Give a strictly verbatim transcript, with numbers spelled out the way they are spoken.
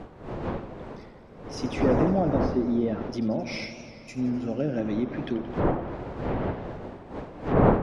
Si tu avais moins dansé hier dimanche, tu nous aurais réveillés plus tôt.